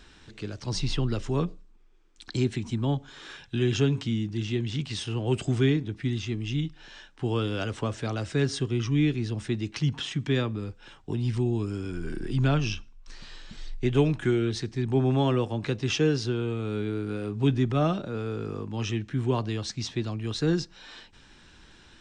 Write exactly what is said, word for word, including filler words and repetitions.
qui est la transition de la foi. Et effectivement, les jeunes qui, des J M J qui se sont retrouvés depuis les J M J pour euh, à la fois faire la fête, se réjouir. Ils ont fait des clips superbes au niveau euh, image. Et donc, euh, c'était un beau moment. Alors, en catéchèse, euh, beau débat. Euh, bon, j'ai pu voir d'ailleurs ce qui se fait dans le diocèse.